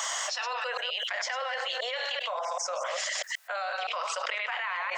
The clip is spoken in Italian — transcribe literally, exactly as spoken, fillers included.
Facciamo così, facciamo così, io ti posso, uh, ti posso preparare